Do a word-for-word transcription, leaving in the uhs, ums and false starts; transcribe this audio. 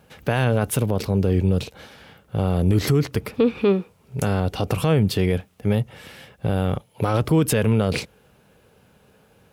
байгаль газар болгондоо ер нь бол нөлөөлдөг. Аа тодорхой хэмжээгээр тийм ээ. Магадгүй зарим нь бол